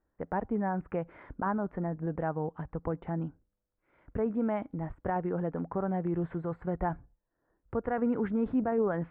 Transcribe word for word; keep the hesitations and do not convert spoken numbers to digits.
Partizánske, Bánovce nad Vrbavou a Topoľčany. Prejdeme na správy ohľadom koronavírusu zo sveta. Potraviny už nechýbajú len v